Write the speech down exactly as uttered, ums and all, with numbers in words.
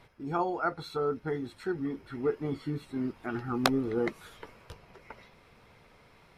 The whole episode pays tribute to Whitney Houston and her music.